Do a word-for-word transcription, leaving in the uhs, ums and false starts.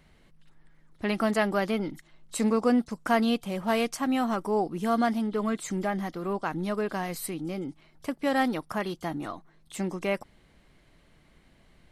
블링컨 장관은 중국은 북한이 대화에 참여하고 위험한 행동을 중단하도록 압력을 가할 수 있는 특별한 역할이 있다며 중국의